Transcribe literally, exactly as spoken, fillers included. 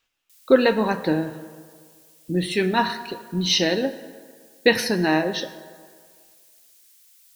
Collaborateurs: Monsieur Marc Michel. Personnages: